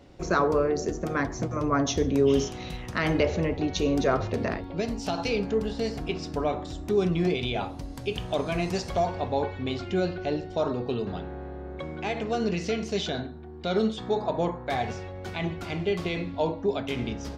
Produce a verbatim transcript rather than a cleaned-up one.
Six hours is the maximum one should use, and definitely change after that. When Sate introduces its products to a new area, it organizes talk about menstrual health for local women. At one recent session, Tarun spoke about pads and handed them out to attendees.